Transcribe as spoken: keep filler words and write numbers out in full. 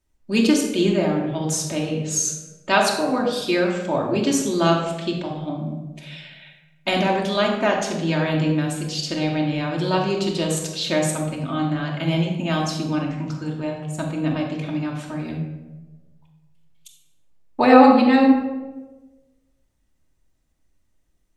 We just be there and hold space. That's what we're here for. We just love people home. And I would like that to be our ending message today, Renee. I would love you to just share something on that and anything else you want to conclude with, something that might be coming up for you. Well, you know,